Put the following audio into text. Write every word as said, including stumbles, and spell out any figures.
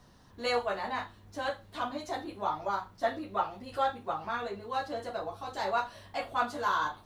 เร็วกว่านั้นอ่ะเชิญทำให้ฉันผิดหวังว่ะฉันผิดหวังพี่ก้อยผิดหวังมากเลยนึกว่าเชิญจะแบบว่าเข้าใจว่าไอ้ความฉลาด